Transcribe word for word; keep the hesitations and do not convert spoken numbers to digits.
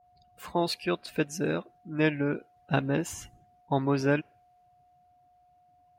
Franz Kurt Fetzer naît le à Metz, en Moselle.